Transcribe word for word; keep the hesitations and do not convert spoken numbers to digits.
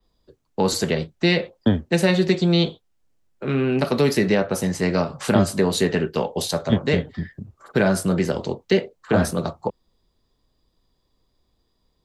オーストリア行って、うん、で、最終的に、うん、なんかドイツで出会った先生がフランスで教えてるとおっしゃったので、うん、フランスのビザを取って、フランスの学校